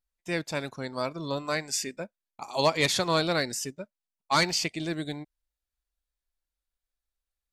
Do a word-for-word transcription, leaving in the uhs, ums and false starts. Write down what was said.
diye bir tane coin vardı. Luna'nın aynısıydı. A- ola- Yaşanan olaylar aynısıydı. Aynı şekilde bir gün